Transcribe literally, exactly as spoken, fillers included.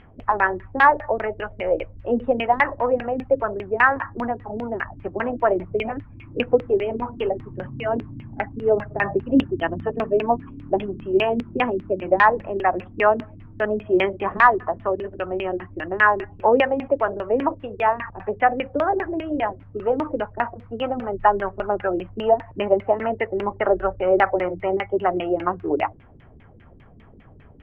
avanzar o retroceder. En general, obviamente, cuando ya una comuna se pone en cuarentena es porque vemos que la situación ha sido bastante crítica. Nosotros vemos las incidencias en general en la región son incidencias altas sobre el promedio nacional. Obviamente, cuando vemos que ya, a pesar de todas las medidas, y vemos que los casos siguen aumentando de forma progresiva, desgraciadamente tenemos que retroceder a cuarentena, que es la medida más dura.